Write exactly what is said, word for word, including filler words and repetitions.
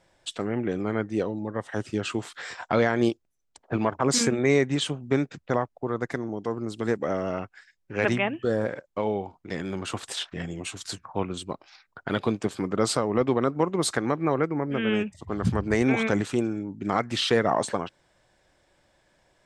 مش تمام، لان انا دي اول مره في حياتي اشوف، او يعني المرحله مم. السنيه دي اشوف بنت بتلعب كوره. ده كان الموضوع بالنسبه لي يبقى ده غريب. بجد. اه أوه، لان ما شفتش، يعني ما شفتش خالص بقى. انا كنت في مدرسه اولاد وبنات برضو، بس كان مبنى اولاد ومبنى بنات، مم. فكنا في مبنيين مم. مختلفين، بنعدي الشارع اصلا.